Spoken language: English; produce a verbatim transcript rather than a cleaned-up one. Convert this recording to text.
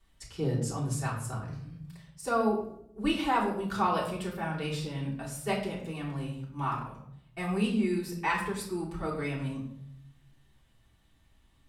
kids on the South Side? So we have what we call at Future Foundation a second family model, and we use after-school programming